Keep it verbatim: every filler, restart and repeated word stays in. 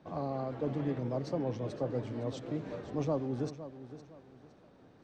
a do drugiego marca można składać wnioski, można uzyskać